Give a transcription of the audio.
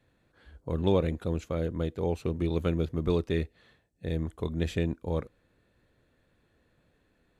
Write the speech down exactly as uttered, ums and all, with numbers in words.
or lower incomes might also be living with mobility, um, cognition, or